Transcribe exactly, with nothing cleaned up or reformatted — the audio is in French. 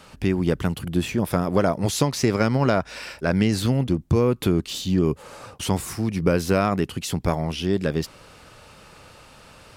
où il y a plein de trucs dessus. Enfin, voilà, on sent que c'est vraiment la, la maison de potes qui euh, s'en fout du bazar, des trucs qui sont pas rangés, de la veste.